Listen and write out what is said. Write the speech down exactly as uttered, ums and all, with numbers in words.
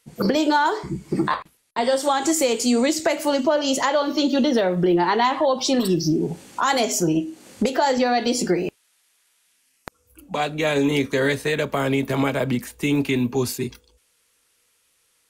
Blinger, I just want to say to you, respectfully, police, I don't think you deserve Blinger, and I hope she leaves you, honestly, because you're a disgrace. Bad girl Nick, the rest of the pan eat a matter big stinking pussy.